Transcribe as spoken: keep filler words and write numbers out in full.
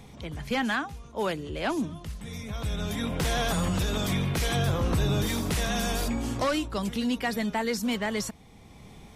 el Laciana o el León. Hoy, con Clínicas Dentales Meda, les